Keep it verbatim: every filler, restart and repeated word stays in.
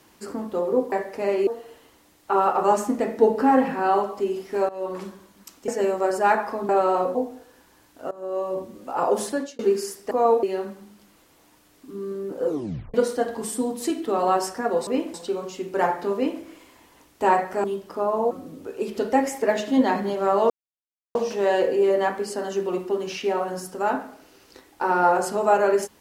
schnutou ruku takej a, a vlastne tak pokarhal tých Izaiova zákon a osvedčili s takou nedostatku súcitu a láskavosti voči bratovi, tak ich to tak strašne nahnevalo, že je napísané, že boli plní šialenstva a zhovárali sa